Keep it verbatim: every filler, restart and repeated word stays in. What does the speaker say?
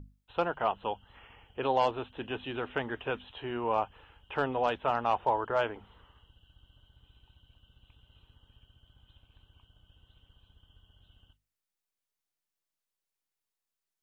center console, it allows us to just use our fingertips to uh, turn the lights on and off while we're driving.